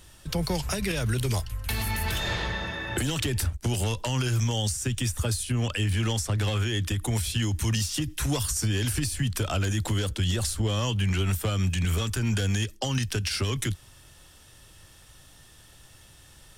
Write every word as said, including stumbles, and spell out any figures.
C'est encore agréable demain. Une enquête pour enlèvement, séquestration et violence aggravée a été confiée aux policiers Touarçais. Elle fait suite à la découverte hier soir d'une jeune femme d'une vingtaine d'années en état de choc.